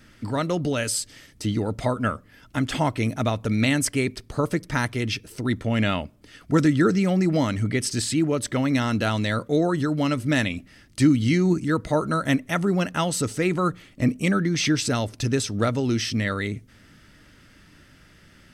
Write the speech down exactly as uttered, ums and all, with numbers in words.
Grundle Bliss to your partner. I'm talking about the Manscaped Perfect Package three point oh. Whether you're the only one who gets to see what's going on down there or you're one of many, do you, your partner, and everyone else a favor and introduce yourself to this revolutionary